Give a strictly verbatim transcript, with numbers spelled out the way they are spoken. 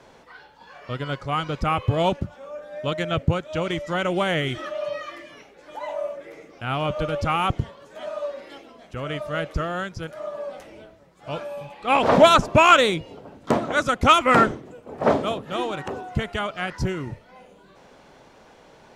Looking to climb the top rope. Looking to put Jody Fred away. Now up to the top. Jody Fred turns and oh, oh, cross body. There's a cover. No, no, and a kick out at two.